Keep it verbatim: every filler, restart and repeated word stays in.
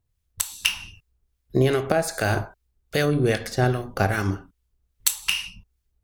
Nino Paska pe oywek calo karama.